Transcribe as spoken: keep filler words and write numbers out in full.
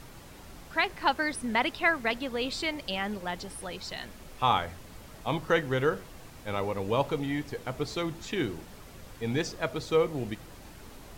Craig covers Medicare regulation and legislation. Hi, I'm Craig Ritter, and I want to welcome you to episode two. In this episode, we'll be